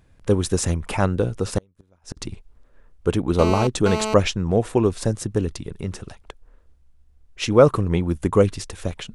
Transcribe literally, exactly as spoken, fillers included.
There was the same candour, the same vivacity, but it was allied to an expression more full of sensibility and intellect. She welcomed me with the greatest affection.